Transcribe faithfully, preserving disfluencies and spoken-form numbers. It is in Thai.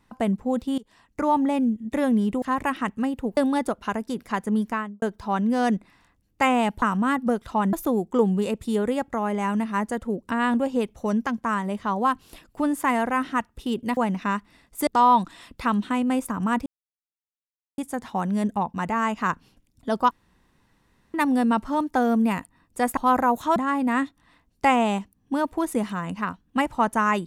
เป็นผู้ที่ร่วมเล่นเรื่องนี้ด้วยรหัสไม่ถูกซึ่งเมื่อจบภารกิจค่ะจะมีการเบิกถอนเงินแต่สามารถเบิกถอนสู่กลุ่ม วี ไอ พี เรียบร้อยแล้วนะคะจะถูกอ้างด้วยเหตุผลต่างๆเลยค่ะว่าคุณใส่รหัสผิดนะคะซึ่งต้องทำให้ไม่สามารถที่จะถอนเงินออกมาได้ค่ะแล้วก็นำเงินมาเพิ่มเติมเนี่ยจะพอเราเข้าได้นะแต่เมื่อผู้เสียหายค่ะไม่พอใจ